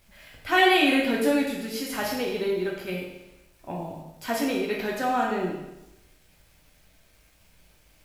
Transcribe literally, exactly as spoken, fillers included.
타인의 일을 결정해 주듯이 자신의 일을 이렇게 어, 자신의 일을 결정하는